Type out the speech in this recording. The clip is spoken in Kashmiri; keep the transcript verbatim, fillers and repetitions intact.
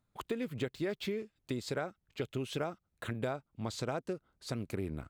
مُختٔلِف جٹھیہِ چھِ تیسرا، چتھوسرا، کھنڈا، مصرا تہٕ سنکیرنہ۔